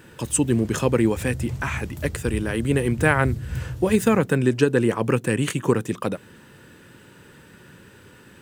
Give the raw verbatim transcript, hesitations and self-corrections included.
قد صدموا بخبر وفاة أحد أكثر اللاعبين إمتاعاً وإثارة للجدل عبر تاريخ كرة القدم.